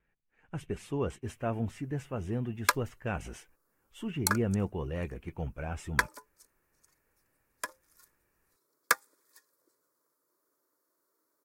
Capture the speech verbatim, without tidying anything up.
As pessoas estavam se desfazendo de suas casas. Sugeri a meu colega que comprasse uma.